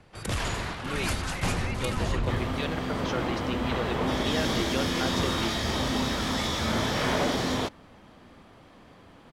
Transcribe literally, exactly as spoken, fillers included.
Luis, donde se convirtió en el profesor distinguido de economía de John H. Fiske.